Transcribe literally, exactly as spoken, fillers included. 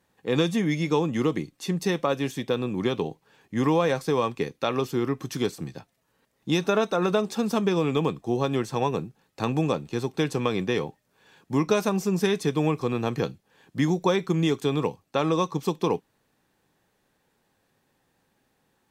에너지 위기가 온 유럽이 침체에 빠질 수 있다는 우려도 유로화 약세와 함께 달러 수요를 부추겼습니다. 이에 따라 달러당 천삼백 원을 넘은 고환율 상황은 당분간 계속될 전망인데요. 물가 상승세에 제동을 거는 한편 미국과의 금리 역전으로 달러가 급속도로